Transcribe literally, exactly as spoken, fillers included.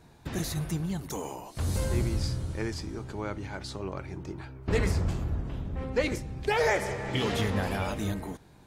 Presentimiento. Davis, he decidido que voy a viajar solo a Argentina. Davis. Davis. Davis. Lo llenará de angustia.